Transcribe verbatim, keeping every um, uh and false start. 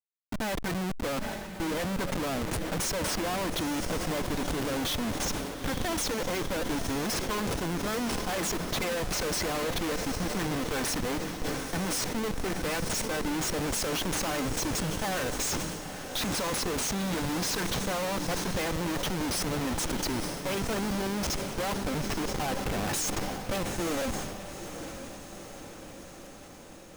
Beneath it, The End of Love, A Sociology of Negative Relations. Professor Eva Illouz, both in Rose Isaac Chair of Sociology at McGill University and the School for Advanced Studies and the Social Sciences in Paris. She's also a senior research fellow at the Family of Jerusalem Institute. Eva Illouz, welcome to the podcast. Thank you.